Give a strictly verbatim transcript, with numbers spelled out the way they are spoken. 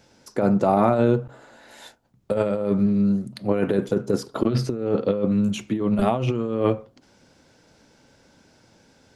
Skandal ähm, oder der, der, das größte ähm, Spionage